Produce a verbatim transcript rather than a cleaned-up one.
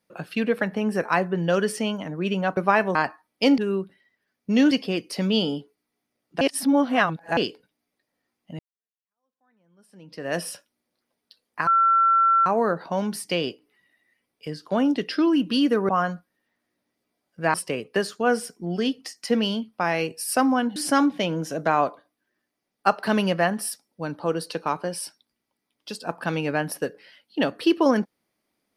A few different things that I've been noticing and reading up revival that into new indicate to me that it's small ham state. And if you're Californian listening to this, our, our home state is going to truly be the one that state. This was leaked to me by someone who knew some things about upcoming events when POTUS took office, just upcoming events that, you know, people in